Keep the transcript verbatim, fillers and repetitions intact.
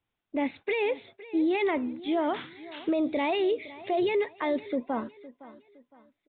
Després hi he anat jo mentre ells feien el sopar.